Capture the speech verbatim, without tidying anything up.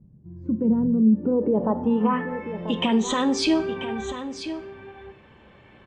superando mi propia fatiga y cansancio y cansancio.